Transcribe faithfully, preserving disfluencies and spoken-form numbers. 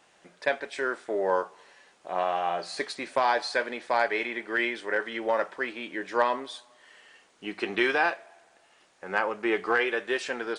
temperature for uh, sixty-five, seventy-five, eighty degrees, whatever you want to preheat your drums, you can do that, and that would be a great addition to this